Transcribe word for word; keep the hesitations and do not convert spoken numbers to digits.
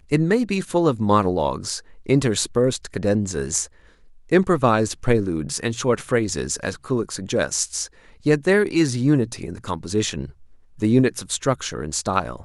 It may be full of monologues, interspersed cadenzas, improvised preludes, and short phrases, as Kulik suggests, yet there is unity in the composition, the units of structure and style.